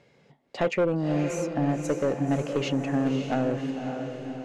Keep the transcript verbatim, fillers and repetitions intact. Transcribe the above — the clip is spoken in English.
Titrating means, uh, it's like a medication term of